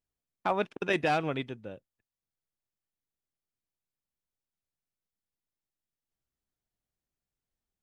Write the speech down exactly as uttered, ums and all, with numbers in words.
How much were they down when he did that?